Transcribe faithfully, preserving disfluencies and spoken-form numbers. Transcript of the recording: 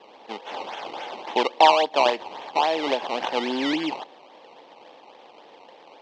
For altijd veilig en geliefd